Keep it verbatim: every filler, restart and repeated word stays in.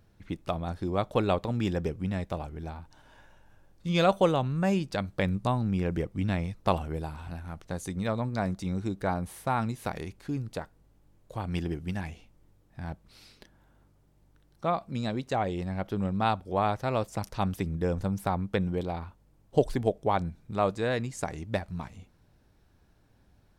ผิดต่อมาคือว่าคนเราต้องมีระเบียบวินัยตลอดเวลาจริงๆแล้วคนเราไม่จำเป็นต้องมีระเบียบวินัยตลอดเวลานะครับแต่สิ่งที่เราต้องการจริงๆก็คือการสร้างนิสัยขึ้นจากความมีระเบียบวินัยนะครับก็มีงานวิจัยนะครับจำนวนมากบอกว่าถ้าเราทำสิ่งเดิมซ้ำๆเป็นเวลาหกสิบหกวันเราจะได้นิสัยแบบใหม่